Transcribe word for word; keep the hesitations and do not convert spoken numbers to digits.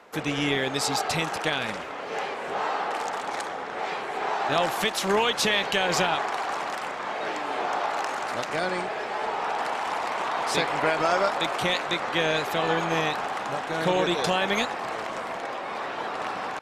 for the year, and this is tenth game. The old Fitzroy chant goes up. Not going. Second big, grab over. Big cat, big uh, fella in there. Cordy claiming it.